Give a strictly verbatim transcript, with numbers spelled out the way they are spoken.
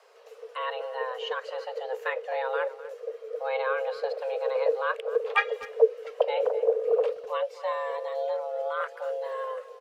Adding the shock sensor to the factory alert. The way they are in the system, you're going to hit lock. Okay. Once uh, that little lock on the